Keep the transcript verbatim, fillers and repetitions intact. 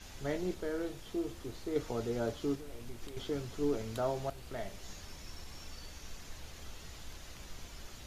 Many parents choose to save for their children's education through endowment plans.